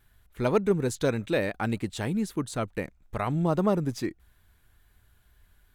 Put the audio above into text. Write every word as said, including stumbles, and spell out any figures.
Flower drum ரெஸ்டாரன்ட்ல அன்னிக்கு Chinese food சாப்பிட்டேன், பிரம்மாதமா இருந்துச்சு.